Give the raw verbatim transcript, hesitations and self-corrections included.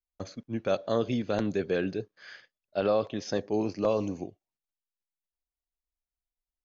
soutenu par Henry Van de Velde, alors qu'il s'impose l'art nouveau.